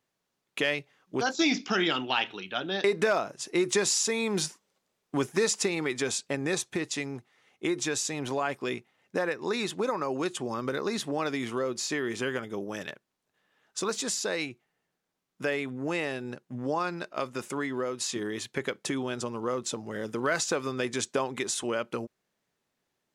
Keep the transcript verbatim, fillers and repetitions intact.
Okay? With, that seems pretty unlikely, doesn't it? It does. It just seems, with this team, it just, and this pitching, it just seems likely that at least, we don't know which one, but at least one of these road series, they're going to go win it. So let's just say they win one of the three road series, pick up two wins on the road somewhere. The rest of them, they just don't get swept.